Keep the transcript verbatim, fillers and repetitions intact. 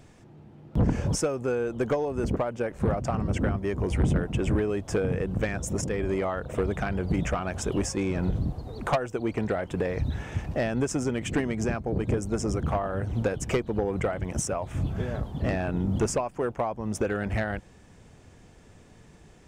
So the, the goal of this project for autonomous ground vehicles research is really to advance the state of the art for the kind of V-tronics that we see in cars that we can drive today. And this is an extreme example because this is a car that's capable of driving itself. Yeah. And the software problems that are inherent